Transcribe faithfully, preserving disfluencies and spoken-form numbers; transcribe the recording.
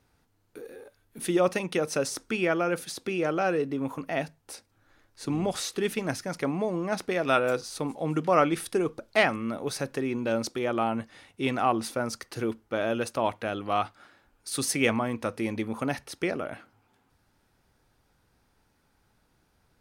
För jag tänker att så här, spelare för spelare i division ett så måste det finnas ganska många spelare som, om du bara lyfter upp en och sätter in den spelaren i en allsvensk trupp eller startelva, så ser man ju inte att det är en division ett-spelare.